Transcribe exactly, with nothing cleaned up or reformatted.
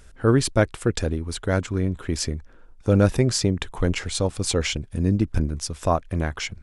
Her respect for Teddy was gradually increasing, though nothing seemed to quench her self-assertion and independence of thought and action.